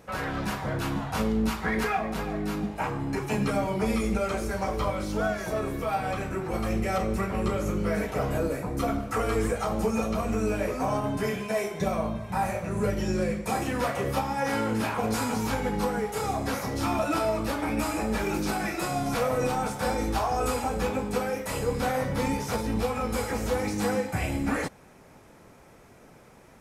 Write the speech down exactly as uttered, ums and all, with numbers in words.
If you know me, know this ain't my first way. Certified everywhere, ain't got a print on resume. L A, talk crazy, I pull up underlay. R and B to Nate Dogg, I had to regulate. Pocket rocket fire, want you to celebrate. This is all love, coming on the illustrate. Third last day, all of my dinner plate. Your man beat, so she wanna make a say straight.